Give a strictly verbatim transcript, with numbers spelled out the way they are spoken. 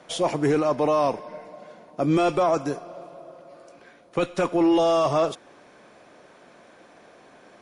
صحبه الأبرار. أما بعد، فاتقوا الله